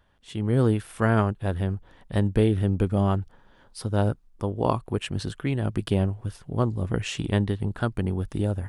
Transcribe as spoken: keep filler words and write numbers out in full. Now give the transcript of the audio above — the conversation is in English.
She merely frowned at him and bade him begone, so that the walk which Missus Greenow began with one lover she ended in company with the other.